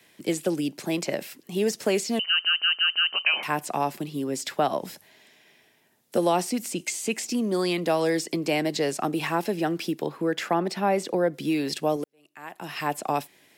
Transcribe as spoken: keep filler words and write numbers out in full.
is the lead plaintiff. He was placed in a hats off when he was twelve. The lawsuit seeks sixty million dollars in damages on behalf of young people who were traumatized or abused while living at a hats off.